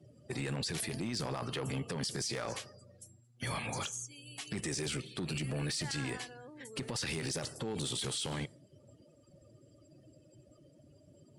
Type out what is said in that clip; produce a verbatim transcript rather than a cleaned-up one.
Queria não ser feliz ao lado de alguém tão especial. Meu amor, lhe desejo tudo de bom nesse dia. Que possa realizar todos os seus sonhos.